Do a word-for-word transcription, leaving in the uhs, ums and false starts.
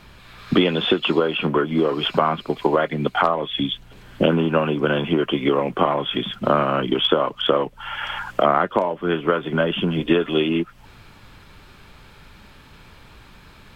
be in a situation where you are responsible for writing the policies and you don't even adhere to your own policies uh, yourself. So uh, I called for his resignation. He did leave.